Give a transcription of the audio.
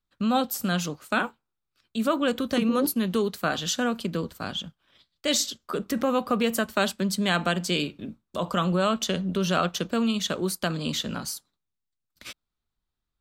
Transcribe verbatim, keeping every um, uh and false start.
mocna żuchwa i w ogóle tutaj mhm. mocny dół twarzy, szeroki dół twarzy. Też typowo kobieca twarz będzie miała bardziej okrągłe oczy, duże oczy, pełniejsze usta, mniejszy nos.